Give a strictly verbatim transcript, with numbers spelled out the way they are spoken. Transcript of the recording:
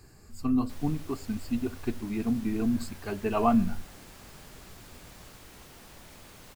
Son los únicos sencillos que tuvieron video musical de la banda.